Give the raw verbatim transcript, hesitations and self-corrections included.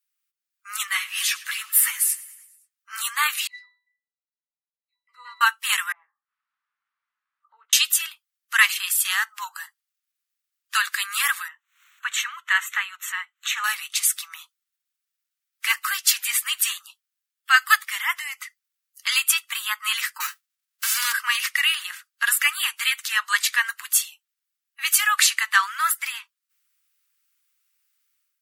Ненавижу принцесс. Ненавижу. Глава первая. Учитель – профессия от Бога. Только нервы почему-то остаются человеческими. Какой чудесный день! Погодка радует. Лететь приятно и легко. Взмах моих крыльев разгоняет редкие облачка на пути. Ветерок щекотал ноздри.